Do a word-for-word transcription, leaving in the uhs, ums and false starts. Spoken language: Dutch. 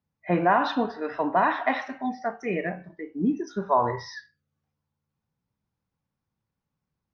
Helaas moeten we vandaag echter constateren dat dit niet het geval is.